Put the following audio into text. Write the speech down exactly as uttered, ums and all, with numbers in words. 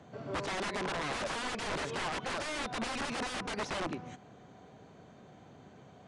China के अंदर China के अंदर तबलीगी गिरावट पाकिस्तान की।